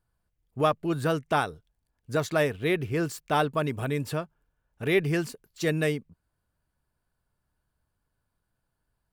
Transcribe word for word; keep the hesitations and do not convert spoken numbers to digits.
वा पुज्हल ताल, जसलाई रेड हिल्स ताल पनि भनिन्छ, रेड हिल्स, चेन्नई।